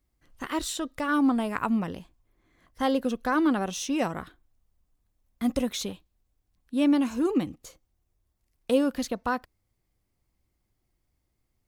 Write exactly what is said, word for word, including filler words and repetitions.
Það er svo gaman að eiga afmæli. Það er líka svo gaman að vera sjö ára. En Draugsi, ég meina hugmynd. Eigum við kannski að baka